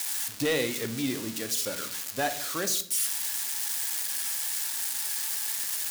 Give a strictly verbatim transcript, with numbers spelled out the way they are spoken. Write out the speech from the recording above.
day immediately gets better. That crisp